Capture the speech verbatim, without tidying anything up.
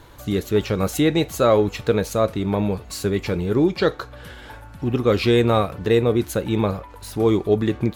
je svečana sjednica, u četrnaest sati imamo svečani ručak. Udruga žena Drenovica ima svoju obljetnicu